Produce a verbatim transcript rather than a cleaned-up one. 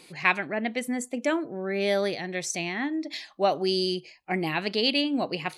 who haven't run a business, they don't really understand what we are navigating, what we have